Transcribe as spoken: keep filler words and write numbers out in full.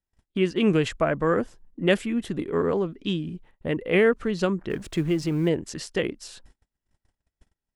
He is English by birth, nephew to the Earl of E, and heir presumptive to his immense estates.